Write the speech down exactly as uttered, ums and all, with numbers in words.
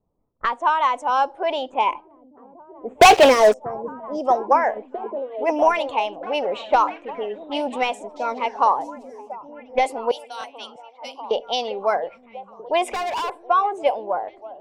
I thought I saw a pretty tack. The second I was was even worse. When morning came, we were shocked to see the huge mess the storm had caused. Just when we thought things couldn't get any worse, we discovered our phones didn't work.